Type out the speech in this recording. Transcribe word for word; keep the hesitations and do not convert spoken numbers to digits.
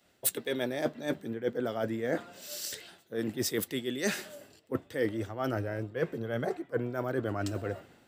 Soft पे मैंने अपने पिंजरे पे लगा दिए हैं तो इनकी सेफ्टी के लिए पुट्ठे की हवा ना जाए इन पे पिंजरे में कि परिंदे हमारे बीमार ना पड़े।